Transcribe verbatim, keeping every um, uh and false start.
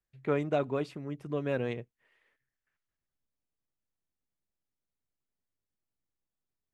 Que eu ainda gosto muito do Homem-Aranha.